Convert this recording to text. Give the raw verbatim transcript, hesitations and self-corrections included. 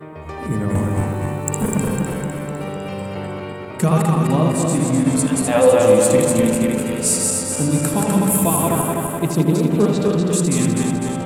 You know, God loves to use analogies to communicate this. When we call him Father, it's a way for us to understand